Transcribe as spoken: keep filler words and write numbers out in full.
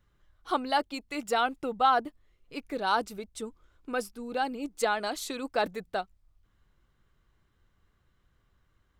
ਹਮਲਾ ਕੀਤੇ ਜਾਣ ਤੋਂ ਬਾਅਦ ਇੱਕ ਰਾਜ ਵਿੱਚੋਂ ਮਜ਼ਦੂਰਾਂ ਨੇ ਜਾਣਾ ਸ਼ੁਰੂ ਕਰ ਦਿੱਤਾ।